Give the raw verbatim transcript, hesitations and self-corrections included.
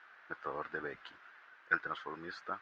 Metedor de Becky, el transformista